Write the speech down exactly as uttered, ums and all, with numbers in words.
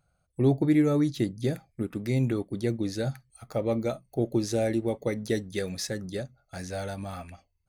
Olwokubiri lwa wiiki ejja lwe tugenda okujaguza akabaga k'okuzaalibwa kwa jjajja omusajja azaala maama.